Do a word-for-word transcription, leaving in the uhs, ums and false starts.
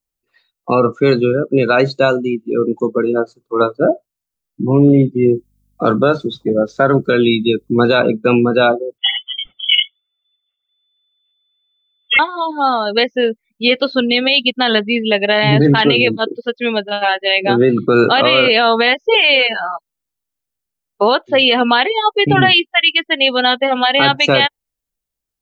और फिर जो है अपने राइस डाल दीजिए, उनको बढ़िया से थोड़ा सा भून लीजिए, और बस उसके बाद सर्व कर लीजिए, मजा एकदम मजा आ जाए। हाँ हाँ हाँ, वैसे ये तो सुनने में ही कितना लजीज लग रहा है, खाने बिल्कुल के बाद तो सच में मजा आ जाएगा। बिल्कुल। और अरे अ, वैसे अ, बहुत सही है। हमारे यहाँ पे थोड़ा हम्म, इस तरीके से नहीं बनाते, हमारे यहाँ पे अच्छा। क्या है,